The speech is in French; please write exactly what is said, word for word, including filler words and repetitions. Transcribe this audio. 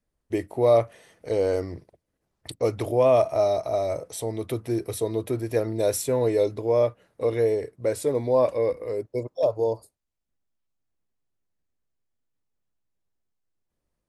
Québécois euh, a droit à, à son auto son autodétermination et a le droit, aurait, ben selon moi, a- a- devrait avoir.